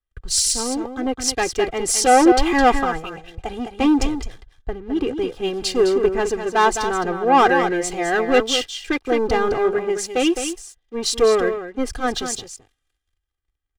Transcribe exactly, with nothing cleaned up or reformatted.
It was so unexpected and so terrifying that he fainted, but immediately came to because of the vast amount of water in his hair, which, trickling down over his face, restored his consciousness.